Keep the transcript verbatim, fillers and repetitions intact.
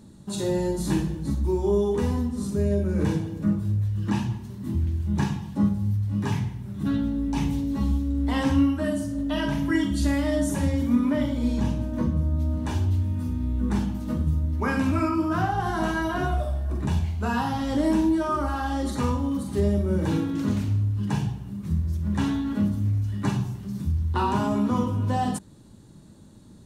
Chances growing slimmer. And there's every chance they make when the love light in your eyes goes dimmer. I know that